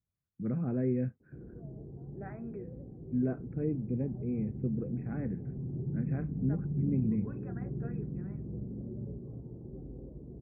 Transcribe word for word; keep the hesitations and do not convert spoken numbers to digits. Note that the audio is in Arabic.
براح عليا. لا انجز. لا طيب بلاد ايه؟ صبر مش عارف. انا مش عارف طب مخ مني ليه. قول جماد، طيب جماد.